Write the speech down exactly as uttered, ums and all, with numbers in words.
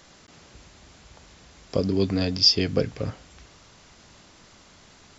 подводная одиссея борьба